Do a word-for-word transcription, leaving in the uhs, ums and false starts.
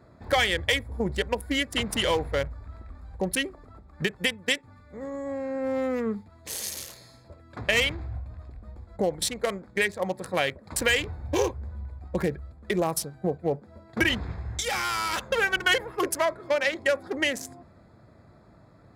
Kan je hem? Even goed. Je hebt nog vier T N T over. Komt-ie? Dit, dit, dit. Mm. Eén. Kom, misschien kan deze allemaal tegelijk. Twee. Oh. Oké, okay, de laatste. Kom op, kom op. Drie. Ja! We hebben hem even goed, terwijl ik er gewoon eentje had gemist.